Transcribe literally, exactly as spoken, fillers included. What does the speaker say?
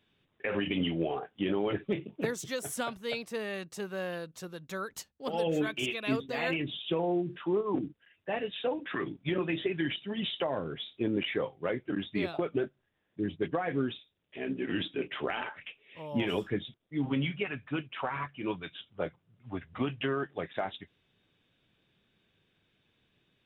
everything you want. You know what I mean? There's just something to, to the to the dirt when oh, the trucks it, get out it, there. That is so true. That is so true. You know, they say there's three stars in the show, right? There's the yeah. equipment, there's the drivers, and there's the track. Oh. You know, because when you get a good track, you know, that's like with good dirt, like Saskatoon.